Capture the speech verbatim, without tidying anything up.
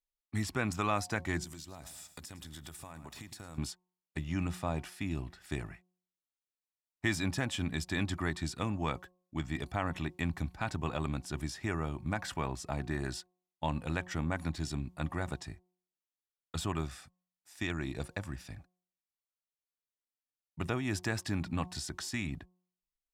He spends the last decades of his life attempting to define what he terms a unified field theory. His intention is to integrate his own work with the apparently incompatible elements of his hero Maxwell's ideas on electromagnetism and gravity, a sort of theory of everything. But though he is destined not to succeed,